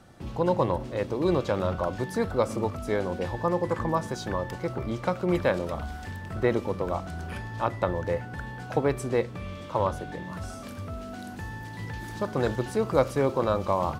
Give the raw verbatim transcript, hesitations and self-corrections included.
この子の、えーと、ウーノちゃんなんかは物欲がすごく強いので、他の子とかませてしまうと結構威嚇みたいのが出ることがあったので、個別でかませてます。ちょっとね物欲が強い子なんかは